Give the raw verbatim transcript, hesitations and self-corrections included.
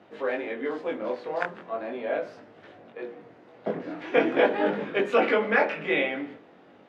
For any, have you ever played Maelstrom on N E S? It, it's like a mech game.